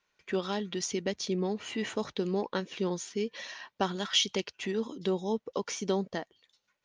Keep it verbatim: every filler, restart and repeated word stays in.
L'architecture de ces bâtiments fut fortement influencée par l'architecture d'Europe occidentale.